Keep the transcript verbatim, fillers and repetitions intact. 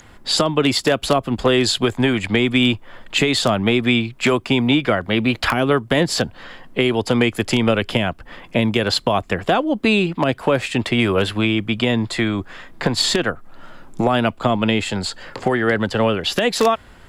somebody steps up and plays with Nuge. Maybe Chason, maybe Joakim Nygard, maybe Tyler Benson able to make the team out of camp and get a spot there. That will be my question to you as we begin to consider lineup combinations for your Edmonton Oilers. Thanks a lot.